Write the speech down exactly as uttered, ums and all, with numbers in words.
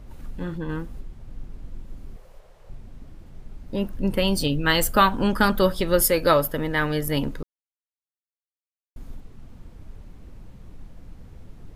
Uhum. En- Entendi. Mas qual um cantor que você gosta? Me dá um exemplo.